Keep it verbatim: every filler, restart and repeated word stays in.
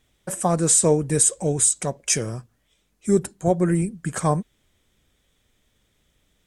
If my father saw this old sculpture, he would probably become